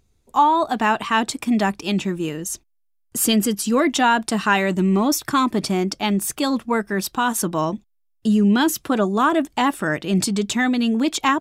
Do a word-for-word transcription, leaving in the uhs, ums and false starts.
all about how to conduct interviews. Since it's your job to hire the most competent and skilled workers possible, you must put a lot of effort into determining which applicants